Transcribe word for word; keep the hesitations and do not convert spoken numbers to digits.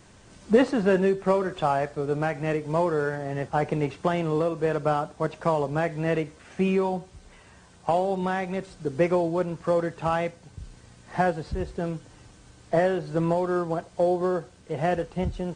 This is a new prototype of the magnetic motor, and if I can explain a little bit about what's called a magnetic field. All magnets, the big old wooden prototype, has a system. As the motor went over, it had a tension